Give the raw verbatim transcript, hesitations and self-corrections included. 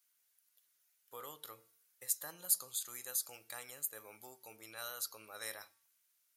Por otro, están las construidas con cañas de bambú combinadas con madera.